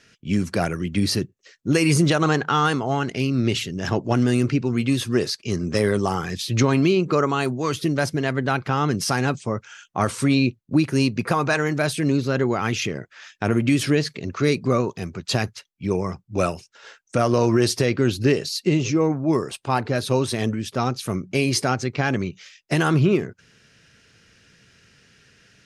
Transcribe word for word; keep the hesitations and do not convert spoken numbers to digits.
You've got to reduce it. Ladies and gentlemen, I'm on a mission to help one million people reduce risk in their lives. To join me, go to my worst investment ever dot com and sign up for our free weekly Become a Better Investor newsletter, where I share how to reduce risk and create, grow, and protect your wealth. Fellow risk takers, this is your worst podcast host, Andrew Stotz from A. Stotz Academy, and I'm here